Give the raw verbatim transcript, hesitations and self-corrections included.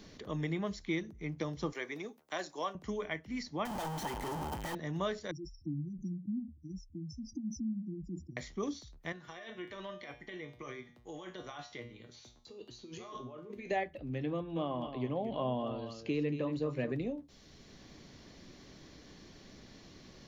a minimum scale in terms of revenue, has gone through at least one down cycle and emerged as a stable company with consistency in terms of cash flows and higher return on capital employed over the last ten years. So, Sujit, what would be that minimum, uh, you know, uh, scale in terms of revenue?